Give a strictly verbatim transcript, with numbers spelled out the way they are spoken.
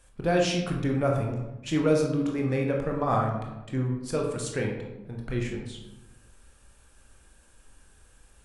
But as she could do nothing, she resolutely made up her mind to self-restraint and patience.